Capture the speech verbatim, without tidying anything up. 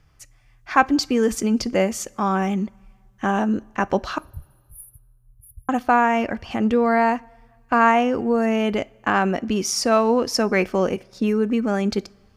happen to be listening to this on um, Apple Spotify or Pandora, I would um, be so, so grateful if you would be willing to